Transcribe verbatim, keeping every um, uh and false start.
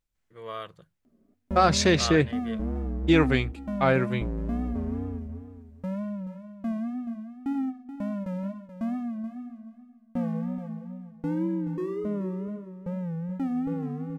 Vardı. Ha şey şey. Irving. Irving.